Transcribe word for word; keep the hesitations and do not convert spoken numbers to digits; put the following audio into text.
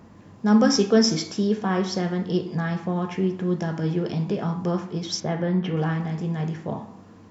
number sequence is T five seven eight nine four three two W and date of birth is seven July nineteen ninety four